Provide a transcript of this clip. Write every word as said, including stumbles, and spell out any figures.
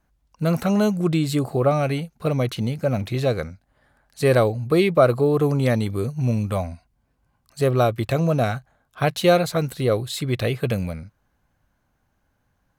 नोंथांनो गुदि जिउखौरांआरि फोरमायथिनि गोनांथि जागोन, जेराव बै बारग' रौनियानिबो मुं दं, जेब्ला बिथांमोना हाथियार सान्थ्रियाव सिबिथाय होदोंमोन।